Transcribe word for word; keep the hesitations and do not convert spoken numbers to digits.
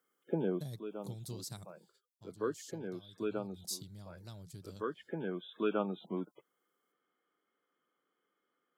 Canoe slid on the smooth plank. The birch canoe slid on the smooth plank. The birch canoe slid on the smooth